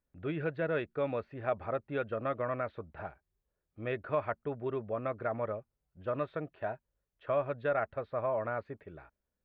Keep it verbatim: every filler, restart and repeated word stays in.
ଦୁଇ ହଜାର ଏକ ମସିହା ଭାରତୀୟ ଜନଗଣନା ସୁଦ୍ଧା ମେଘହାଟୁବୁରୁ ବନ ଗ୍ରାମର ଜନସଂଖ୍ୟା ଛଅ ହଜାର ଆଠଶହ ଅଣାଅଶୀ ଥିଲା।